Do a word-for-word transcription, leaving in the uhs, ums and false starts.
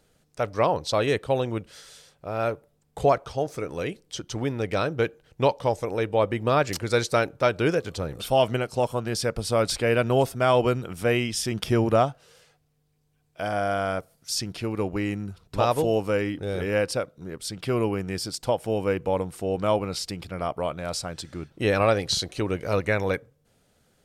they've grown. So, yeah, Collingwood uh, quite confidently to, to win the game, but not confidently by a big margin because they just don't don't do that to teams. Five-minute clock on this episode, Skeeter. North Melbourne v St Kilda. Uh, St Kilda win. Top Marvel? four v... Yeah, yeah it's at, yeah, St Kilda win this. It's top four v bottom four. Melbourne are stinking it up right now. Saints are good. Yeah, and I don't think St Kilda are going to let